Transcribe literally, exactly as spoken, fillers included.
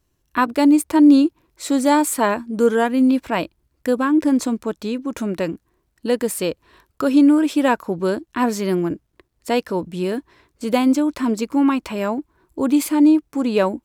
आफगानिस्ताननि शुजा शाह दुर्रानीनिफ्राय गोबां धोन सम्फथि बुथुमदों, लोगोसे क'हिनूर हिराखौबो आरजिदोंमोन, जायखौ बियो जिदाइनजौ थामजिगु मायथाइयाव अ'डिशानि पुरीआव